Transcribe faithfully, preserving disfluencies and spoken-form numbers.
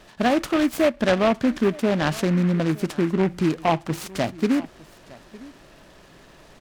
Rajčković prvo priključuje našoj minimalističkoj grupi Opus četiri,